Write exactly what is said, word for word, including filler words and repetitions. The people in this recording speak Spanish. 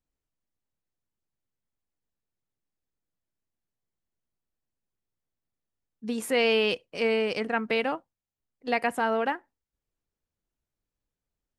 Dice eh, el trampero, la cazadora.